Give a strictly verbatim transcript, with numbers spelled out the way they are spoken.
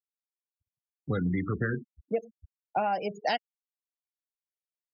When be prepared? Yep. Uh, it's